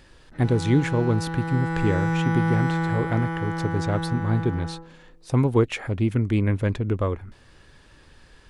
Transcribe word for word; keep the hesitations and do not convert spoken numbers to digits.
And as usual, when speaking of Pierre, she began to tell anecdotes of his absent-mindedness, some of which had even been invented about him.